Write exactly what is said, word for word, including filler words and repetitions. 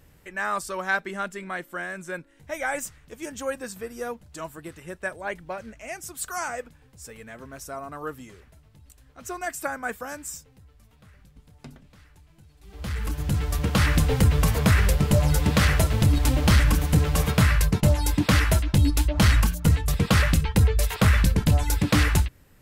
Now, so happy hunting, my friends, and hey guys, if you enjoyed this video, don't forget to hit that like button and subscribe so you never miss out on a review. Until next time, my friends.